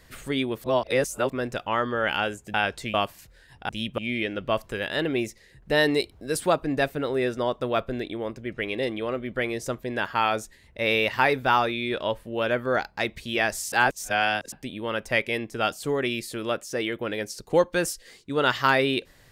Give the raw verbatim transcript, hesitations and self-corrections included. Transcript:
free with well, S augmented armor as uh, to buff uh, debuff you and the buff to the enemies, then this weapon definitely is not the weapon that you want to be bringing in. You want to be bringing something that has a high value of whatever I P S stats uh, that you want to take into that sortie. So let's say you're going against the Corpus, you want a high